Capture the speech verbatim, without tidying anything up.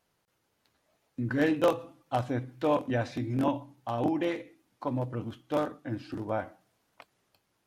Geldof aceptó y asignó a Ure como productor en su lugar.